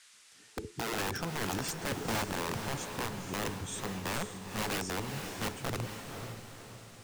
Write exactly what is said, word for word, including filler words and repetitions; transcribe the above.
Elle est journaliste pour Rostov Sonda Magazine en Turquie.